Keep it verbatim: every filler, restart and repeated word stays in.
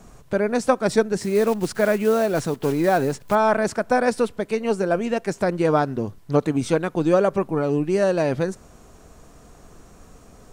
pero en esta ocasión decidieron buscar ayuda de las autoridades para rescatar a estos pequeños de la vida que están llevando. Notivisión acudió a la Procuraduría de la Defensa